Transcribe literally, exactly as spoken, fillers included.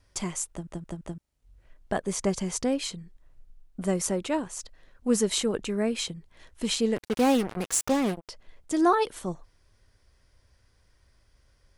test them, them, them, them. But this detestation, though so just, was of short duration, for she looked again and exclaimed, "Delightful!"